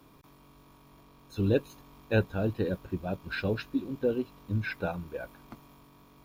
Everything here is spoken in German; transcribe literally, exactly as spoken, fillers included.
Zuletzt erteilte er privaten Schauspielunterricht in Starnberg.